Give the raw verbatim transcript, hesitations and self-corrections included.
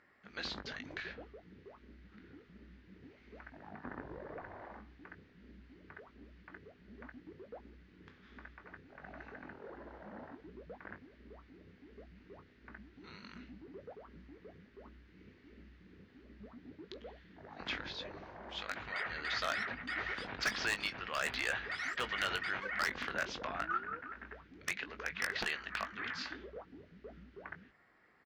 A missile tank. Interesting. So I can go on the other side. It's actually a neat little idea. Build another room right for that spot. Make it look like you're actually in the conduits.